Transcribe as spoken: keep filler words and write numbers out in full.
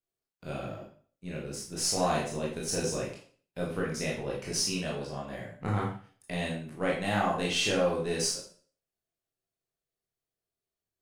uh, you know, the the slides like that says like, uh, for an example, like casino was on there, Uh-huh. and right now they show this